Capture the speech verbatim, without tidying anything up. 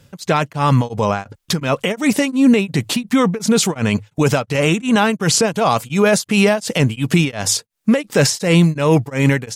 Stamps dot com mobile app to mail everything you need to keep your business running with up to eighty-nine percent off U S P S and U P S. Make the same no-brainer decision